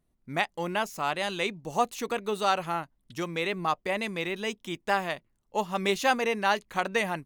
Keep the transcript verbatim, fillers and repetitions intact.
ਮੈਂ ਉਨ੍ਹਾਂ ਸਾਰਿਆਂ ਲਈ ਬਹੁਤ ਸ਼ੁਕਰਗੁਜ਼ਾਰ ਹਾਂ ਜੋ ਮੇਰੇ ਮਾਪਿਆਂ ਨੇ ਮੇਰੇ ਲਈ ਕੀਤਾ ਹੈ। ਉਹ ਹਮੇਸ਼ਾ ਮੇਰੇ ਨਾਲ ਖੜ੍ਹਦੇ ਹਨ।